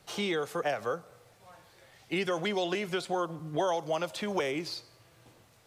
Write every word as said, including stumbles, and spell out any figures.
here forever. Either we will leave this world one of two ways.